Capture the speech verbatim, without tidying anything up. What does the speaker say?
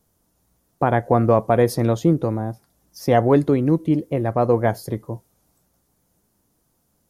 Para cuando aparecen los síntomas, se ha vuelto inútil el lavado gástrico.